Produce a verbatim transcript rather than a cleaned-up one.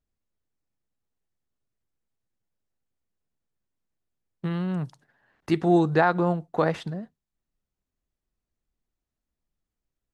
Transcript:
Hum, tipo Dragon Quest, né?